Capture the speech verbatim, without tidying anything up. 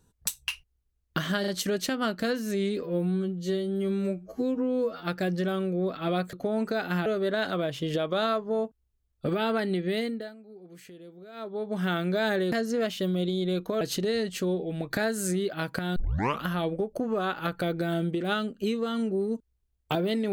Aha kiro ky'abakazi omugyenyi mukuru akagira ngu konka aharobera abashaija baabo baba nibenda ngu obushwere bwabo buhangare abakazi bashemereire kukora kiro ekyo omukazi akangana ahabw'okuba akagambira iba ngu abe